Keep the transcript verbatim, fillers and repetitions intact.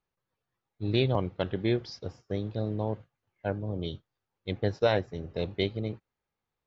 Lennon contributes a single note harmony, emphasizing the beginning.